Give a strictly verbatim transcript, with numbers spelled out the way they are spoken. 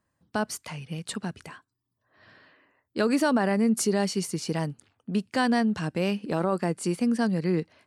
밥 스타일의 초밥이다. 여기서 말하는 지라시스시란 밑간한 밥에 여러 가지 생선회를